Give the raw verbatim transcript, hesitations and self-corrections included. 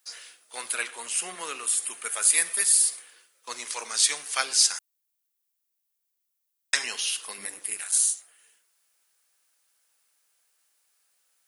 contra el consumo de los estupefacientes con información falsa, años con mentiras.